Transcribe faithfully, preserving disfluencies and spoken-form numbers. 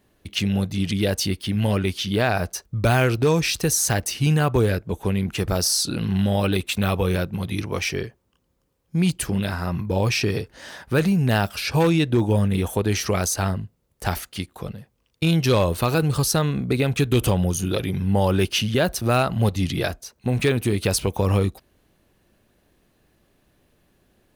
یکی مدیریت یکی مالکیت، برداشت سطحی نباید بکنیم که پس مالک نباید مدیر باشه. میتونه هم باشه، ولی نقش‌های دوگانه خودش رو از هم تفکیک کنه. اینجا فقط میخواستم بگم که دوتا موضوع داریم، مالکیت و مدیریت. ممکنه توی کسب و کارهای